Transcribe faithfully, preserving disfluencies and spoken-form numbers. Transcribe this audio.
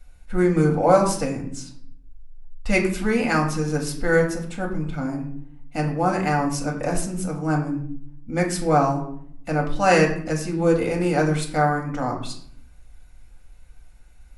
To remove oil stains, take three ounces of spirits of turpentine and one ounce of essence of lemon, mix well, and apply it as you would any other scouring drops.